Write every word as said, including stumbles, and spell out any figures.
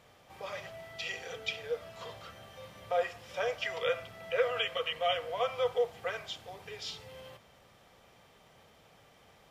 My dear, dear cook, I thank you and everybody, my wonderful friends, for this.